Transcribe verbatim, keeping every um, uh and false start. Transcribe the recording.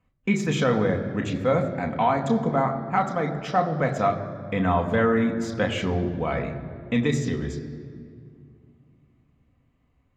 It's the show where Richie Firth and I talk about how to make travel better in our very special way. In this series,